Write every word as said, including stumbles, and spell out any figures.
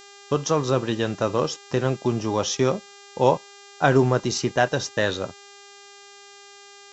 Tots els abrillantadors tenen conjugació o aromaticitat estesa.